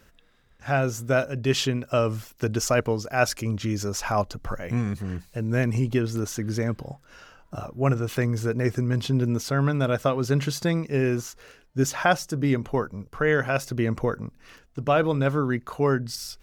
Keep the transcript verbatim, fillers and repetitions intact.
has that addition of the disciples asking Jesus how to pray. Mm-hmm. And then he gives this example. Uh, one of the things that Nathan mentioned in the sermon that I thought was interesting is this has to be important. Prayer has to be important. The Bible never records